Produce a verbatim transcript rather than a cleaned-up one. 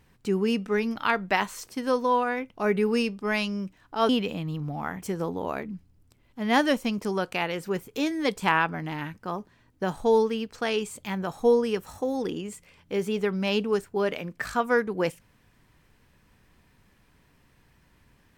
Do we bring our best to the Lord, or do we bring a need anymore to the Lord? Another thing to look at is within the tabernacle, the holy place and the Holy of Holies is either made with wood and covered with